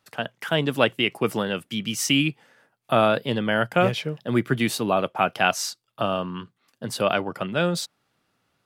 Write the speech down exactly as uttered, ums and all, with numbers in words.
kind of like the equivalent of B B C uh, in America. Yeah, sure. And we produce a lot of podcasts. Um, and so I work on those.